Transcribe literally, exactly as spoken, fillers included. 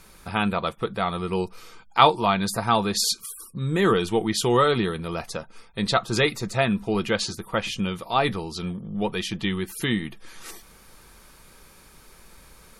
the handout I've put down a little outline as to how this mirrors what we saw earlier in the letter. In chapters eight to ten, Paul addresses the question of idols and what they should do with food.